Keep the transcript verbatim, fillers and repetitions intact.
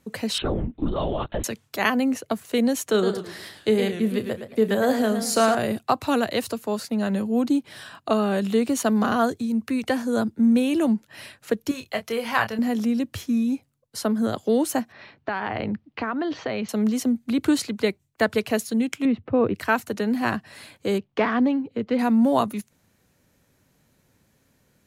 lokation ud over altså gernings- og findestedet øh, ved, ved Vadehavet, så øh, opholder efterforskningerne Rudi og Lykke sig meget i en by, der hedder Melum, fordi at det er her, den her lille pige, som hedder Rosa, der er en gammel sag, som ligesom lige pludselig bliver, der bliver kastet nyt lys på i kraft af den her øh, gerning, det her mord, vi